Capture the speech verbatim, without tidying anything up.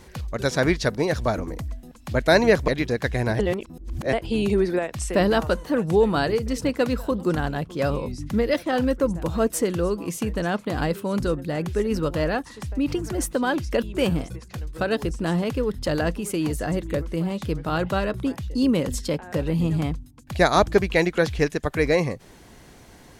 और तस्वीर छप गई अखबारों में। बरतानवी अखबार एडिटर का कहना है, पहला पत्थर वो मारे जिसने कभी खुद गुनाह ना किया हो। मेरे ख्याल में तो बहुत से लोग इसी तरह अपने आईफोन्स और ब्लैकबेरीज वगैरह मीटिंग्स में इस्तेमाल करते हैं। फ़र्क इतना है कि वो चालाकी से ये जाहिर करते हैं कि बार बार अपनी ईमेल्स चेक कर रहे हैं। क्या आप कभी कैंडी क्रश खेलते पकड़े गए हैं?